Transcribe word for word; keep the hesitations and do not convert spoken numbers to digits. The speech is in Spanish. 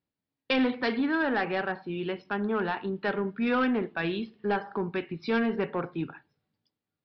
El estallido de la Guerra Civil Española interrumpió en el país las competiciones deportivas.